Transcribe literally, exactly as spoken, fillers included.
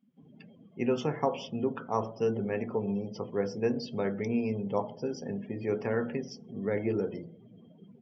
It also helps look after the medical needs of residents by bringing in doctors and physiotherapists regularly.